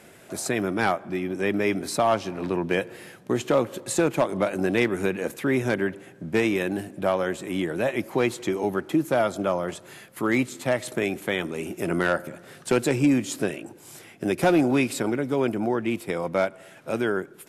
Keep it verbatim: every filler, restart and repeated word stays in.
the same amount. They, they may massage it a little bit. We're still, still talking about in the neighborhood of three hundred billion dollars a year. That equates to over two thousand dollars for each tax-paying family in America. So it's a huge thing. In the coming weeks, I'm going to go into more detail about other